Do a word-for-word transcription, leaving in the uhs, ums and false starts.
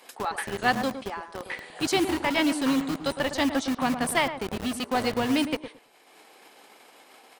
quasi raddoppiato. I centri italiani sono in tutto trecentocinquantasette, divisi quasi ugualmente